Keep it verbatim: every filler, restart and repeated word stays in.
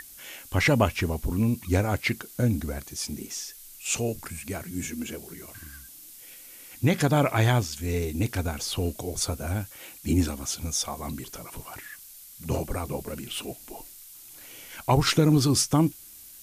Paşabahçe vapurunun yarı açık ön güvertesindeyiz. Soğuk rüzgar yüzümüze vuruyor. Ne kadar ayaz ve ne kadar soğuk olsa da deniz havasının sağlam bir tarafı var. Dobra dobra bir soğuk bu. Avuçlarımızı ısıtan